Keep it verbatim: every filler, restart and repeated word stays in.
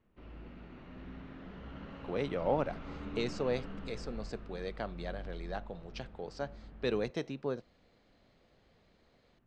Cuello. Ahora, eso, es, eso no se puede cambiar en realidad con muchas cosas, pero este tipo de